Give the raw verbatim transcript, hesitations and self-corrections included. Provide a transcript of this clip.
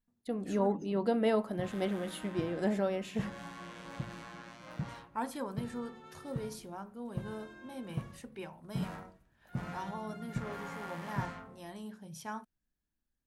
就有有跟没有可能是没什么区别，有的时候也是。而且我那时候特别喜欢跟我一个妹妹是表妹，然后那时候就是我们俩年龄很相，